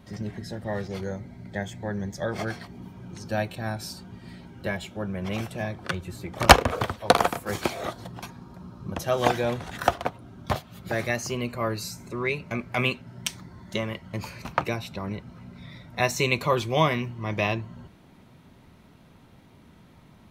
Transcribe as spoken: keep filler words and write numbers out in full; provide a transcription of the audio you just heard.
Disney Pixar Cars logo, Dashboardman's artwork, this die cast, Dashboardman name tag, H S C color, oh frick, Mattel logo. But I got Scenic Cars three, I, I mean, damn it, gosh darn it. As Scenic Cars one, my bad.